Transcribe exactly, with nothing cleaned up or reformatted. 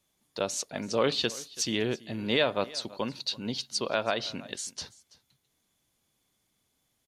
dass ein solches Ziel in näherer Zukunft nicht zu erreichen ist.